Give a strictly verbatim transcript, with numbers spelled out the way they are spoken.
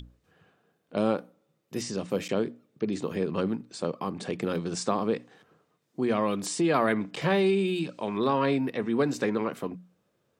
Uh, this is our first show. Billy's not here at the moment, so I'm taking over the start of it. We are on C R M K online every Wednesday night from